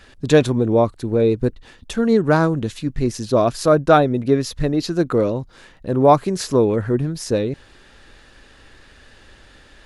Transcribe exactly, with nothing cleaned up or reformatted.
The gentleman walked away, but turning round a few paces off, saw Diamond give his penny to the girl, and walking slower, heard him say,